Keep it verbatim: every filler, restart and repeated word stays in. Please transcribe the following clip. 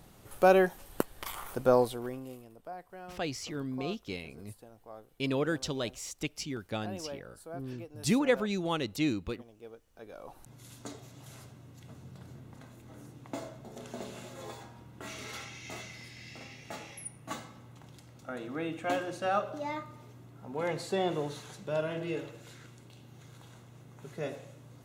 better. The bells are ringing in the background. Sacrifice you're making in order to like stick to your guns anyway, here. So mm. Do whatever up, you want to do, but we're gonna give it a go. All right, you ready to try this out? Yeah. I'm wearing sandals. It's a bad idea. Okay.